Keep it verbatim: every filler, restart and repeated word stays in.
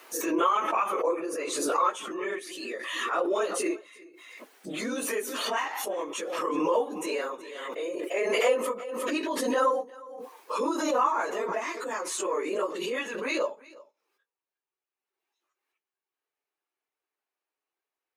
the nonprofit organizations, the entrepreneurs here. I wanted to use this platform to promote them and, and, and, for, and for people to know who they are, their background story, you know, to hear the real.